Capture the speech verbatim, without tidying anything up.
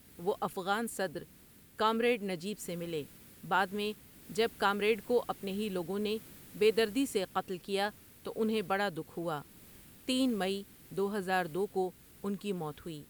وہ افغان صدر کامریڈ نجیب سے ملے بعد میں جب کامریڈ کو اپنے ہی لوگوں نے بے دردی سے قتل کیا تو انہیں بڑا دکھ ہوا تین مئی دو ہزار دو کو ان کی موت ہوئی۔